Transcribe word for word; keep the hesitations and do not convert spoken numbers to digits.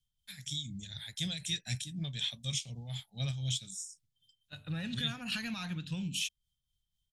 حكيم يعني حكيم اكيد اكيد ما بيحضرش ارواح ولا هو شاذ. ما يمكن عمل حاجه ما عجبتهمش.